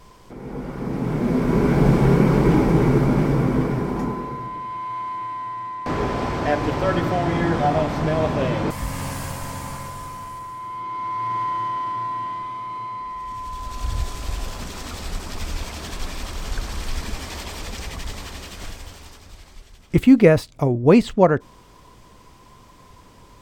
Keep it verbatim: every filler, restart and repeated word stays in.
After thirty-four years, I don't smell a thing. If you guessed a wastewater